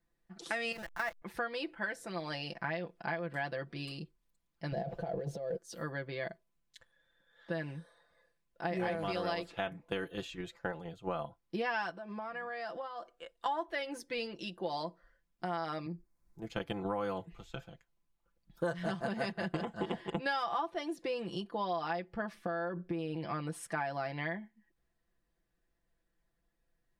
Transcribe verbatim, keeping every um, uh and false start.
I mean, I for me personally, I I would rather be in the Epcot Resorts or Riviera than I, yeah. I feel Monorail's like had their issues currently as well. Yeah, the monorail. Well, all things being equal, um, you're taking Royal Pacific. No, all things being equal, I prefer being on the Skyliner.